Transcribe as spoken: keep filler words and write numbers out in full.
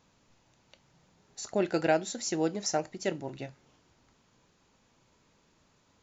сколько градусов сегодня в санкт петербурге